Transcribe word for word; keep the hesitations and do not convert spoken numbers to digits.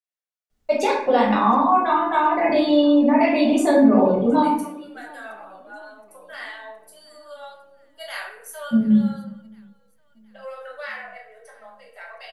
Chắc là nó nó nó đã đi nó đã đi Lý Sơn rồi đúng Ở miền không? Trung nhưng mà ở ờ, cũng là chứ ờ, cái đảo Lý Sơn Ừ. ờ, lâu lâu nó qua rồi em nhớ trong đó kể cả có mẹ